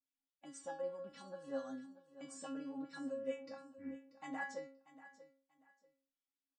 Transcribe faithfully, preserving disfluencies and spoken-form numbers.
and somebody will become the villain, and somebody will become the victim. And that's a, and that's a,